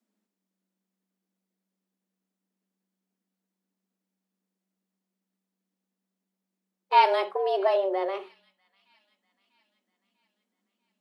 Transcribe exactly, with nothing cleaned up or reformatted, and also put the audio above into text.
É, não é comigo ainda, né?